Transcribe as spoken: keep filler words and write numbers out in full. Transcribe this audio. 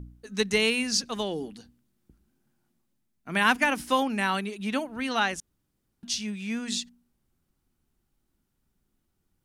the days of old. I mean, I've got a phone now, and you, you don't realize how much you use